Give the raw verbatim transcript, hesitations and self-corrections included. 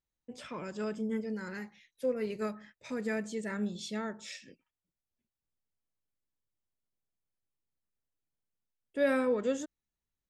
炒了之后，今天就拿来做了一个泡椒鸡杂米线儿吃。对啊，我就是